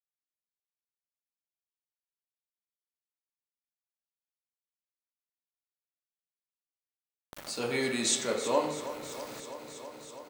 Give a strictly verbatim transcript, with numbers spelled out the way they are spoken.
So here it is strapped on.